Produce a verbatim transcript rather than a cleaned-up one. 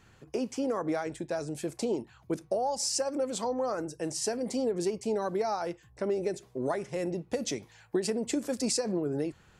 eighteen R B I in two thousand fifteen, with all seven of his home runs and seventeen of his eighteen R B I coming against right-handed pitching, where he's hitting two fifty-seven with an eight.